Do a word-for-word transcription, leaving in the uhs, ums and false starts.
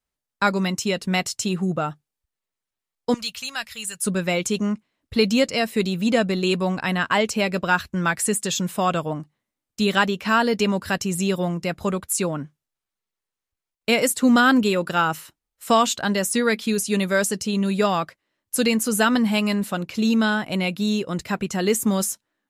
argumentiert Matt T. Huber. Um die Klimakrise zu bewältigen, plädiert er für die Wiederbelebung einer althergebrachten marxistischen Forderung, die radikale Demokratisierung der Produktion. Er ist Humangeograph, forscht an der Syracuse University, New York, zu den Zusammenhängen von Klima, Energie und Kapitalismus